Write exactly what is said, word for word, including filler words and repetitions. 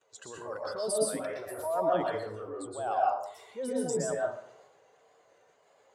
to record a close mic and a far mic as well. Here's an example.